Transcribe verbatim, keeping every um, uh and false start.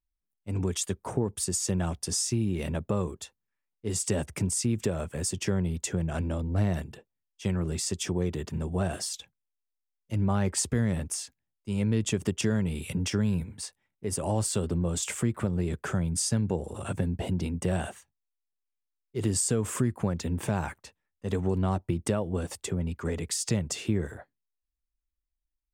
in which the corpse is sent out to sea in a boat, is death conceived of as a journey to an unknown land, generally situated in the West. In my experience, the image of the journey in dreams is also the most frequently occurring symbol of impending death. It is so frequent, in fact, that it will not be dealt with to any great extent here.